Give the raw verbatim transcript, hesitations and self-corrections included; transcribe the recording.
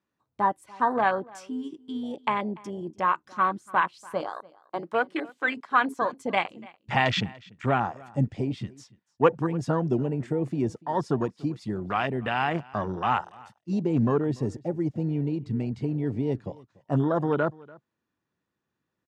That's hello, T E N D dot com slash sale. And book your free consult today. Passion, drive, and patience. What brings home the winning trophy is also what keeps your ride or die alive. eBay Motors has everything you need to maintain your vehicle and level it up